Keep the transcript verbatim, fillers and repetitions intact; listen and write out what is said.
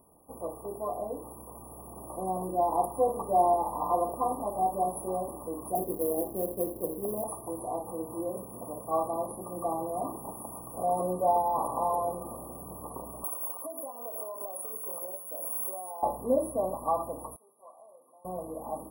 for Triple H. And uh, I put uh, our contact address there, the executive director, Rachel Bemis, who's actually here, with all guys sitting down there. And uh, um, put down the globalization mission. The mission of the Triple H, mainly